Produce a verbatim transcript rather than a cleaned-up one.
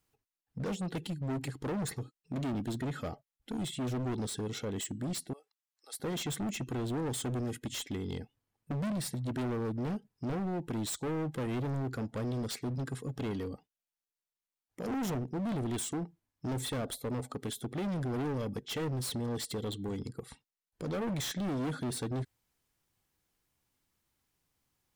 Даже на таких бойких промыслах, где не без греха, то есть ежегодно совершались убийства, настоящий случай произвел особенное впечатление. Убили среди белого дня нового приискового поверенного компании наследников Апрелева. Положим, убили в лесу, но вся обстановка преступления говорила об отчаянной смелости разбойников. По дороге шли и ехали с одних